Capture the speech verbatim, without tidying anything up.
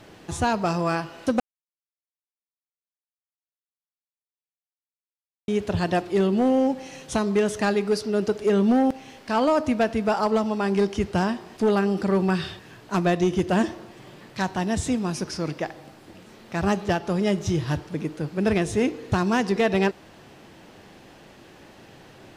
Rasa bahwa terhadap ilmu sambil sekaligus menuntut ilmu, kalau tiba-tiba Allah memanggil kita pulang ke rumah abadi kita, katanya sih masuk surga karena jatuhnya jihad, begitu, bener gak sih? Sama juga dengan